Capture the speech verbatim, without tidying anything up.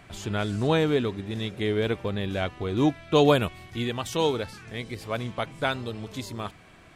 Nacional nueve, lo que tiene que ver con el acueducto, bueno, y demás obras eh, que se van impactando en muchísimas